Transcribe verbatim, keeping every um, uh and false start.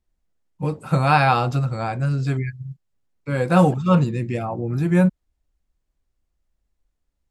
我很爱啊，真的很爱。但是这边对，但我不知道你那边啊，我们这边